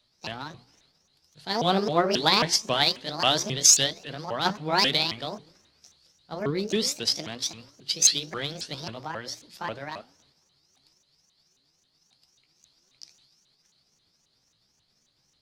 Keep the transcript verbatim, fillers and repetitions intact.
God. If I want a more relaxed bike that allows me to sit at a more upright angle, I will reduce this dimension, which you see brings the handlebars farther out.